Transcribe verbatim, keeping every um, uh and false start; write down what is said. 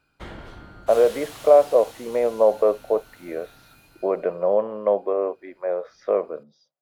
Under this class of female noble courtiers were the known noble female servants.